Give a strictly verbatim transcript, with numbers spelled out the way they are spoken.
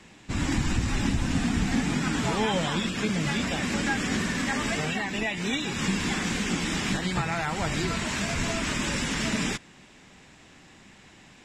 Oh, ahí qué maldita. Mira, mira allí. Qué animalada de agua, tío.